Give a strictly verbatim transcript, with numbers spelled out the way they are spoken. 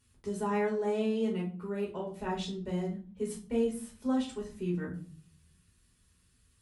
Desire lay in a great old fashioned bed, his face flushed with fever.